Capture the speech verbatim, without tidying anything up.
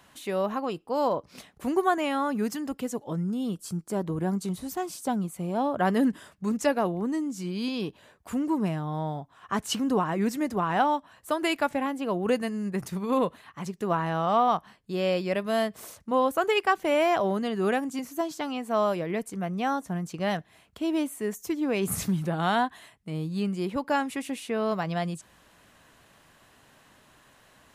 쇼 하고 있고 궁금하네요. 요즘도 계속 언니 진짜 노량진 수산시장이세요? 라는 문자가 오는지 궁금해요. 아 지금도 와요? 요즘에도 와요? 썬데이 카페를 한 지가 오래됐는데도 아직도 와요. 예 여러분 뭐 썬데이 카페 오늘 노량진 수산시장에서 열렸지만요. 저는 지금 케이비에스 스튜디오에 있습니다. 네 이은지의 효감 쇼쇼쇼 많이 많이